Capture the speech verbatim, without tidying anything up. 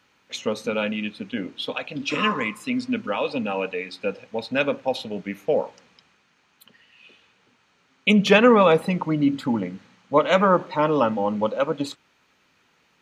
extras that I needed to do. So I can generate things in the browser nowadays that was never possible before. In general, I think we need tooling. Whatever panel I'm on, whatever display